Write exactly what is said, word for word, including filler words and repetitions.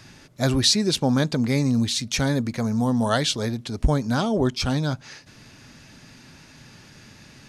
As we see this momentum gaining, we see China becoming more and more isolated to the point now where China